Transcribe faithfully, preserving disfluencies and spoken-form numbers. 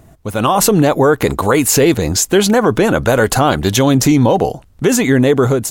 With an awesome network and great savings, there's never been a better time to join T-Mobile. Visit your neighborhood's